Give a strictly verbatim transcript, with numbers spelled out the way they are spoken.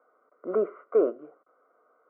listig